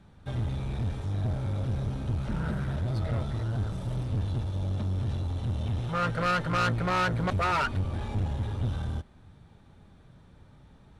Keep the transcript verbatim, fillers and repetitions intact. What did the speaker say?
Let's go, people. Come on, come on, come on, come on, come on. Back.